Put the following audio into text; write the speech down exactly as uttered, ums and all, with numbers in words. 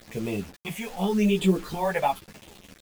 command. If you only need to record about